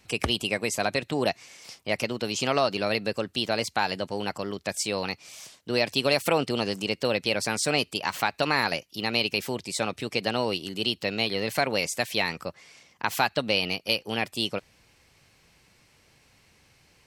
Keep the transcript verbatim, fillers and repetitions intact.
che critica questa l'apertura. È accaduto vicino Lodi, lo avrebbe colpito alle spalle dopo una colluttazione. Due articoli a fronte, uno del direttore Piero Sansonetti, ha fatto male, in America i furti sono più che da noi, il diritto è meglio del Far West, a fianco ha fatto bene, è un articolo